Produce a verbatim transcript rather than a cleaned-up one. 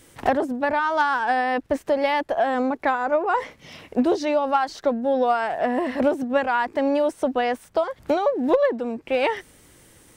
Розбирала е, пістолет е, Макарова. Дуже його важко було е, розбирати мені особисто. Ну, були думки.